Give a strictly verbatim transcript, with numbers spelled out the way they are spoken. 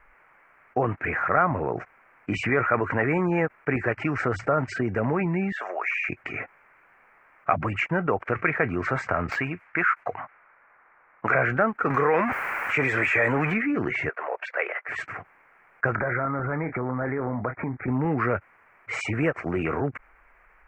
Он прихрамывал и сверх обыкновения прикатил со станции домой на извозчике. Обычно доктор приходил со станции пешком. Гражданка Гром чрезвычайно удивилась этому обстоятельству. Когда же она заметила на левом ботинке мужа светлый руб